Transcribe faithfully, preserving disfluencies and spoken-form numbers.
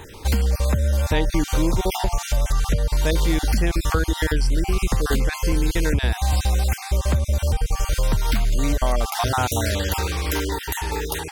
Thank you, Google. Thank you, Tim Berners-Lee, for inventing the internet. We are live.